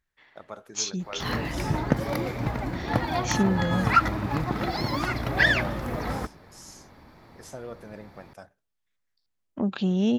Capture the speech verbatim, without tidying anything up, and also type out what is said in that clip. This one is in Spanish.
a partir de la Sí, cual claro, pues sin duda. es, es algo a tener en cuenta. Ok,